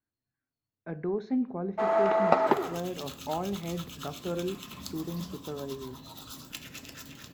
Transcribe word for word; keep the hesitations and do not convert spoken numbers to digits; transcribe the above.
A docent qualification is required of all head doctoral student supervisors.